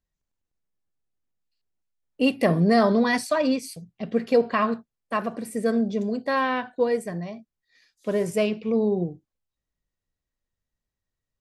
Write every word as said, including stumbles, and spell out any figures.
Então, não, não é só isso. É porque o carro estava precisando de muita coisa, né? Por exemplo,